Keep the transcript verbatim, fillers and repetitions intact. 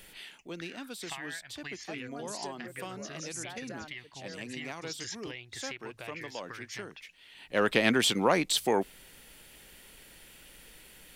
when the emphasis was typically more on fun and entertainment and hanging out as a group separate from the larger church. Erica Anderson writes for